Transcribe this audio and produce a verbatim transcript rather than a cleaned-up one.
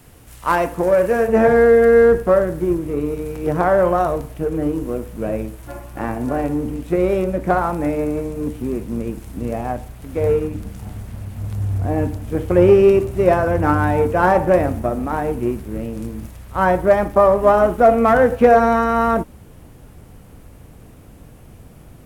I courted her for beauty, her love to me was great, and when she seen me coming, she'd meet me at the gate. And to sleep the other night, I dreamt a mighty dream. I dreamt I was a merchant